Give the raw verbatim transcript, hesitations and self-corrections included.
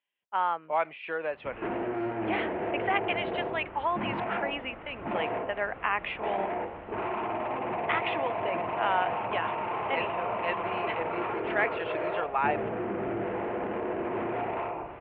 Um, oh, I'm sure that's what it is. Yeah, exactly. And it's just like all these crazy things, like that are actual, actual things. Uh, yeah. Anywho. And the and the, the tracks are so these are live.